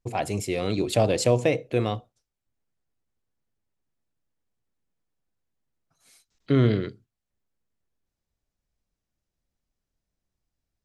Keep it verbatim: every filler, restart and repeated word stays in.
无法进行有效的消费，对吗？嗯